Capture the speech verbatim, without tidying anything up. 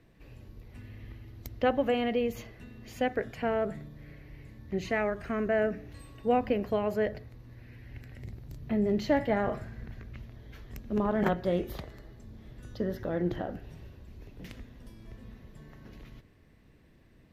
Double vanities, separate tub and shower combo, walk-in closet, and then check out the modern updates to this garden tub.